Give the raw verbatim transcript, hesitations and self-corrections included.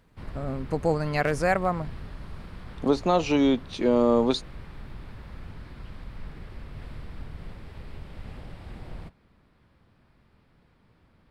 Поповнення резервами? Виснажують, вис...